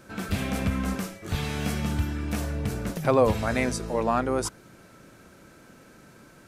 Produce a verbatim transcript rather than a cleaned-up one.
Hello, my name is Orlando.